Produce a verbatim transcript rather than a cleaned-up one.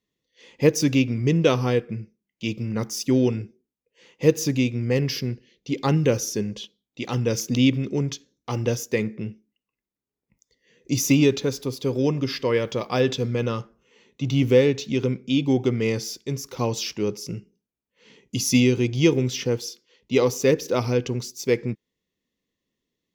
Hetze gegen Minderheiten, gegen Nationen, Hetze gegen Menschen, die anders sind, die anders leben und anders denken. Ich sehe testosterongesteuerte alte Männer, die die Welt ihrem Ego gemäß ins Chaos stürzen. Ich sehe Regierungschefs, die aus Selbsterhaltungszwecken